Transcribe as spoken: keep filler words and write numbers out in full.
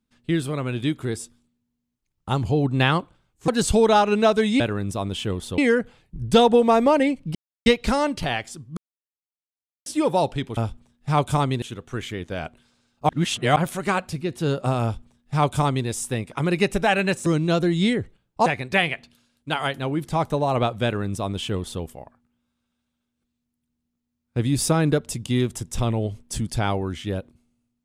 Here's what I'm going to do, Chris. I'm holding out. I'll just hold out another year. Veterans on the show. So here, double my money, get contacts. You of all people, uh, how communists should appreciate that. Uh, I forgot to get to uh, how communists think. I'm going to get to that in for another year. Oh, second, dang it. Not right now. We've talked a lot about veterans on the show so far. Have you signed up to give to Tunnel Two Towers yet?